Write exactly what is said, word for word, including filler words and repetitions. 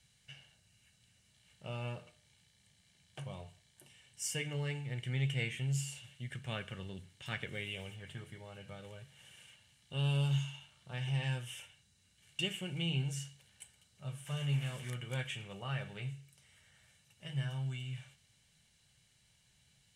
Uh, well, signaling and communications. You could probably put a little pocket radio in here too if you wanted, by the way. Uh, I have different means of finding out your direction reliably. And now we